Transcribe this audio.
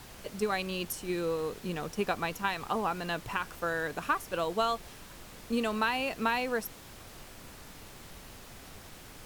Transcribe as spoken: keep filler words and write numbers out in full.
do I need to, you know, take up my time? Oh, I'm going to pack for the hospital. Well, you know, my, my, res-